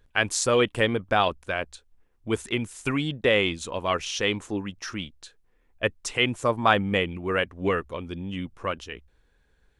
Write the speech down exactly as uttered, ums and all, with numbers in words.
And so it came about that, within three days of our shameful retreat, a tenth of my men were at work on the new project.